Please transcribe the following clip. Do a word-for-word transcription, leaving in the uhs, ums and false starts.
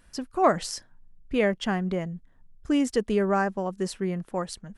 "Of course," Pierre chimed in, pleased at the arrival of this reinforcement.